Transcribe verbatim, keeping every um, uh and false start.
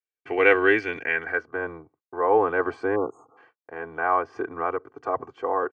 for whatever reason and has been rolling ever since. And now it's sitting right up at the top of the chart.